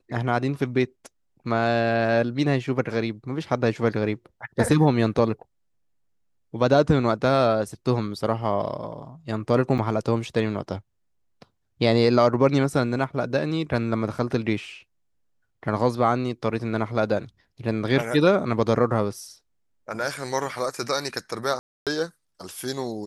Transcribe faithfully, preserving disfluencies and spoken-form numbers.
احنا قاعدين في البيت. ما مين هيشوف الغريب؟ مفيش حد هيشوف الغريب. بسيبهم ينطلقوا. وبدأت من وقتها، سبتهم بصراحة ينطلقوا، ما حلقتهمش تاني من وقتها. يعني اللي أجبرني مثلا إن أنا أحلق دقني كان لما دخلت الجيش. كان غصب عني، اضطريت إن أنا أحلق دقني. لكن غير انا كده أنا بدررها بس. انا اخر مره حلقت دقني كانت تربيه عسكريه ألفين